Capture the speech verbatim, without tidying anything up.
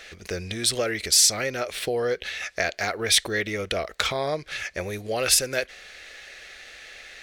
the newsletter. You can sign up for it at at risk radio dot com, and we want to send that